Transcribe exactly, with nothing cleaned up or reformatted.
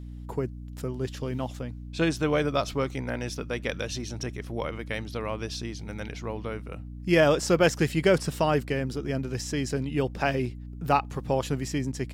quid for literally nothing. So is the way that that's working then is that they get their season ticket for whatever games there are this season and then it's rolled over? Yeah, so basically if you go to five games at the end of this season, you'll pay that proportion of your season ticket